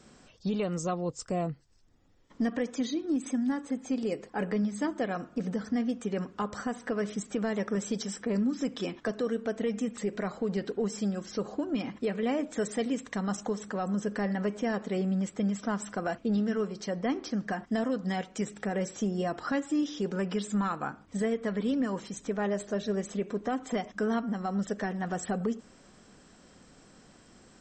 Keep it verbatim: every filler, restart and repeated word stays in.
Елена Заводская. На протяжении семнадцати лет организатором и вдохновителем Абхазского фестиваля классической музыки, который по традиции проходит осенью в Сухуми, является солистка Московского музыкального театра имени Станиславского и Немировича Данченко, народная артистка России и Абхазии Хибла Гирзмава. За это время у фестиваля сложилась репутация главного музыкального события